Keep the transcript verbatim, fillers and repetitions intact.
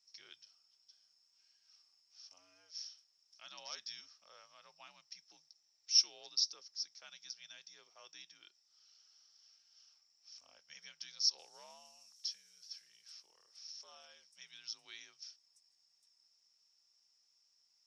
good. Five. I know I do. Uh, I don't mind when people show all this stuff because it kind of gives me an idea of how they do it. Five. Maybe I'm doing this all wrong. Two, three, four, five. Maybe there's a way of